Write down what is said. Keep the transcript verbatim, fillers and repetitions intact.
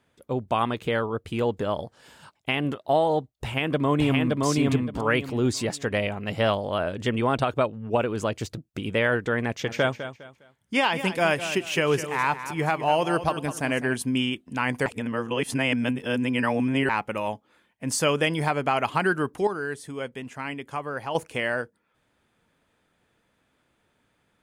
Obamacare repeal bill. And all pandemonium, pandemonium seemed to break loose yesterday on the Hill. Uh, Jim, do you want to talk about what it was like just to be there during that shit show? Yeah, I think uh, shit show is apt. You have all the Republican senators meet nine thirty in the Myrtle Beach name and the you know in the Capitol, and so then you have about a hundred reporters who have been trying to cover healthcare.